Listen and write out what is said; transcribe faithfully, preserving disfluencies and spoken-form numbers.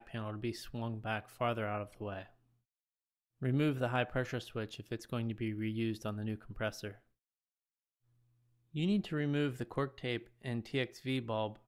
panel to be swung back farther out of the way. Remove the high pressure switch if it's going to be reused on the new compressor. You need to remove the cork tape and T X V bulb